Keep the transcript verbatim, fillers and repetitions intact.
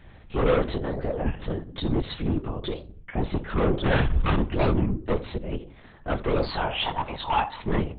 He wrote another letter to Miss Fleabody, as he called her, complaining bitterly of the assertion of his wife's name.